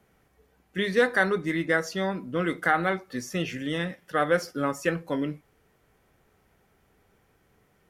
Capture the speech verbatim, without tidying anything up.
Plusieurs canaux d'irrigation dont le canal de Saint-Julien traversent l'ancienne commune.